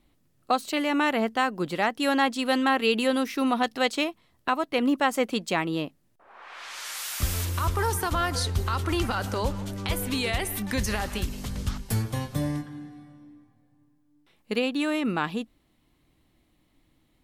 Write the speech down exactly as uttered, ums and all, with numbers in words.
ઓસ્ટ્રેલિયામાં રહેતા ગુજરાતીઓના જીવનમાં રેડિયોનું શું મહત્વ છે, આવો તેમની પાસેથી જ જાણીએ. આપણો સમાજ, આપણી વાતો. એસબીએસ ગુજરાતી. રેડિયો એ માહિતી